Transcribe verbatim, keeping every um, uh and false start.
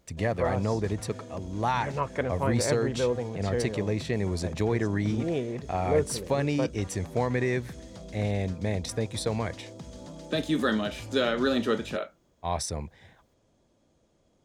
together. I know that it took a lot of research and articulation. It was a joy to read. Uh, it's funny, it's informative, and man, just thank you so much. Thank you very much. I uh, really enjoyed the chat. Awesome.